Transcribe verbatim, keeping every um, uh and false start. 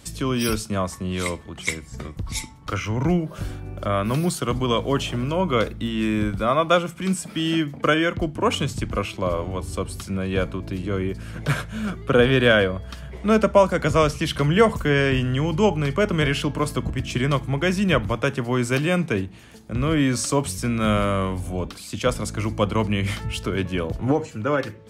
Чистил ее, снял с нее, получается, кожуру, но мусора было очень много, и она даже, в принципе, проверку прочности прошла. Вот, собственно, я тут ее и проверяю. Но эта палка оказалась слишком легкая и неудобная, и поэтому я решил просто купить черенок в магазине, обмотать его изолентой. Ну и, собственно, вот, сейчас расскажу подробнее, что я делал. В общем, давайте